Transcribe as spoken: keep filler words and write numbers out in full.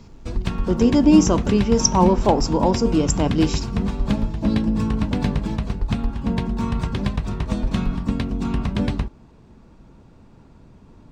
A database of previous power faults will also be established.